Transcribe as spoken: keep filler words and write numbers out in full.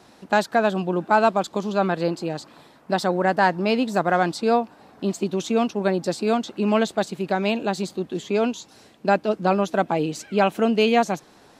Tasca desenvolupada pels cossos d'emergències, de seguretat, mèdics, de prevenció, institucions, organitzacions i molt específicament les institucions del nostre país. I al front d'elles